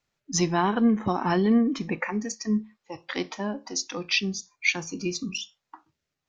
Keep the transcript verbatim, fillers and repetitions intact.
Sie waren vor allem die bekanntesten Vertreter des deutschen Chassidismus.